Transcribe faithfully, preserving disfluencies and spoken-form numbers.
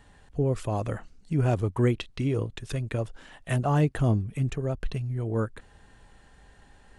Poor father, you have a great deal to think of, and I come interrupting your work.